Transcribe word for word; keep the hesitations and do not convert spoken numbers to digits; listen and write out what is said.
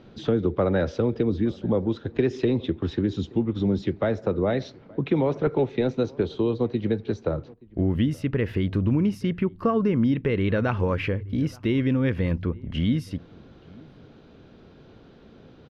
do Paranação, temos visto uma busca crescente por serviços públicos municipais e estaduais, o que mostra a confiança das pessoas no atendimento prestado. O vice-prefeito do município, Claudemir Pereira da Rocha, que esteve no evento, disse